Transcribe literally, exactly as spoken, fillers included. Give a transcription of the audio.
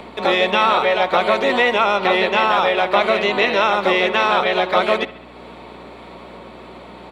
Mena vela cago di mena mena vela cago di mena mena vela cago di